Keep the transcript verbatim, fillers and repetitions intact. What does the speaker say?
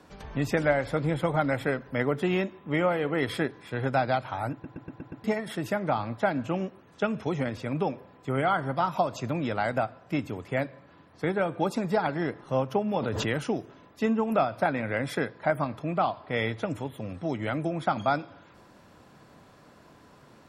您现在收听收看的是美国之音 V O A 卫视时事大家谈。今天是香港战中争普选行动九月二十八号启动以来的第九天。随着国庆假日和周末的结束，金钟的占领人士开放通道给政府总部员工上班。